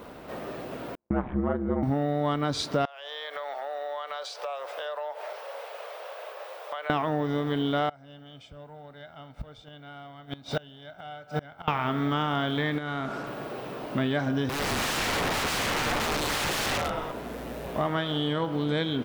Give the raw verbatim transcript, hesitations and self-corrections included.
نحمده ونستعينه ونستغفره ونعوذ بالله من شرور أنفسنا ومن سيئات أعمالنا من يهده ومن يضلل